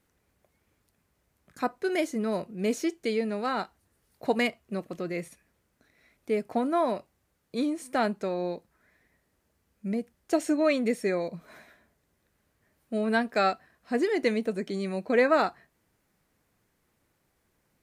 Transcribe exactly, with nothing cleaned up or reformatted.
カップ飯の飯っていうのは米のことです。で、このインスタントめっちゃすごいんですよ。もうなんか初めて見た時にもうこれは